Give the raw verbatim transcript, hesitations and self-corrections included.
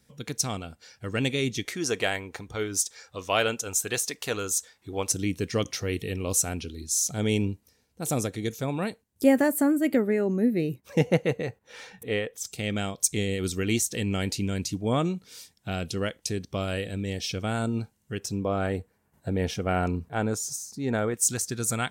The Katana, a renegade Yakuza gang composed of violent and sadistic killers who want to lead the drug trade in Los Angeles. I mean, that sounds like a good film, right? Yeah, that sounds like a real movie. It came out, it was released in nineteen ninety-one, uh, directed by Amir Shavan, written by Amir Shavan, and it's, you know, it's listed as an